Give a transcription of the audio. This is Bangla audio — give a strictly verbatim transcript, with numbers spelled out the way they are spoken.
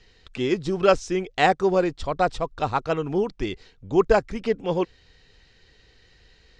কে যুবরাজ সিং এক ওভারে ছটা ছক্কা হাঁকানোর মুহূর্তে গোটা ক্রিকেট মহল